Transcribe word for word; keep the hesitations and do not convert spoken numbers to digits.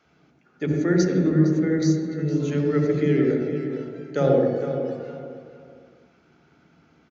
The first element refers to the geographic area, Gaur.